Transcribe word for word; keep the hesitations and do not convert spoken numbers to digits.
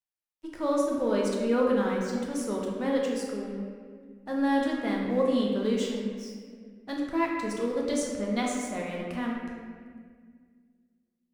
He caused the boys to be organized into a sort of military school, and learned with them all the evolutions, and practiced all the discipline necessary in a camp.